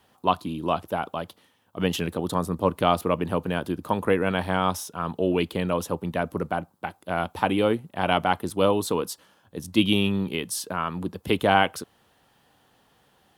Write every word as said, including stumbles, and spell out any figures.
lucky like that. Like I mentioned a couple of times on the podcast, but I've been helping out do the concrete around our house. Um, all weekend I was helping Dad put a back, back uh, patio out our back as well. So it's it's digging, it's um, with the pickaxe.